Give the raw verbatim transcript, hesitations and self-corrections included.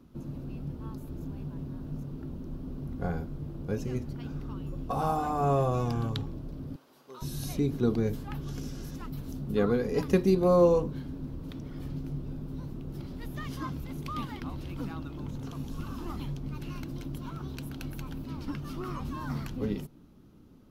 Ah, parece que... ¡Ah! Cíclope. Ya, pero este tipo... Oye.